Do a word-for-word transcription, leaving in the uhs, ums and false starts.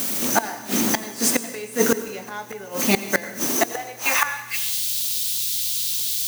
Uh, and it's just going to basically be a happy little candy bird.